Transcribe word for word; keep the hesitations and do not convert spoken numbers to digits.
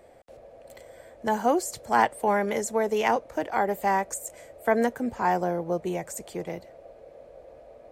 The host platform is where the output artifacts from the compiler will be executed.